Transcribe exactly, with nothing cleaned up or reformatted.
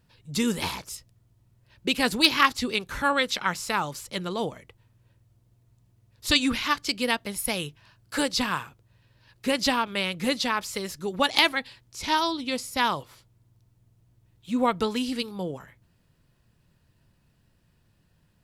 do that. Because we have to encourage ourselves in the Lord. So you have to get up and say, good job. Good job, man. Good job, sis. Good, whatever. Tell yourself you are believing more.